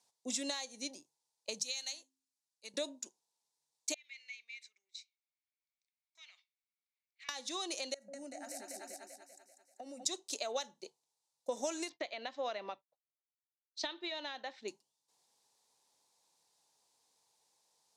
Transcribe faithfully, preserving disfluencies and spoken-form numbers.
ujunaji ɗiɗi e jeenayi e dogdu temen nayi meturuji. Kono haa joni e nder dunde Afrika omo jokki e wadde ko hollirta e nafoore makko. Championnat d'Afrique